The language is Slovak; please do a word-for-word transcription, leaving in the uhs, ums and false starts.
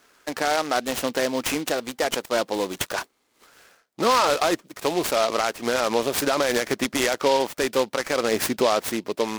Na dnešnú tému, čím ťa vytáča tvoja polovička? No a aj k tomu sa vrátime a možno si dáme aj nejaké tipy, ako v tejto prekárnej situácii potom